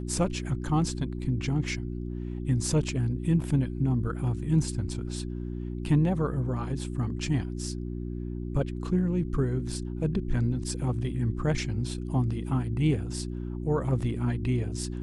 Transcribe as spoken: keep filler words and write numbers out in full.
Such a constant conjunction in such an infinite number of instances can never arise from chance, but clearly proves a dependence of the impressions on the ideas, or of the ideas